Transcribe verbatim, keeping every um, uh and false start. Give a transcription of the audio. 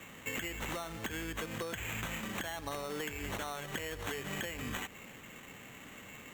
Kids run through the bush, families are everything.